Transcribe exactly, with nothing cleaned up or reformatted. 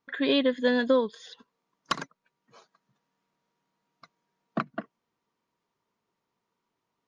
creative than adults.